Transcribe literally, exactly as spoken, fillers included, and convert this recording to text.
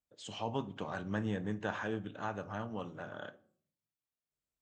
صحابك بتوع ألمانيا إن أنت حابب القعدة معاهم ولا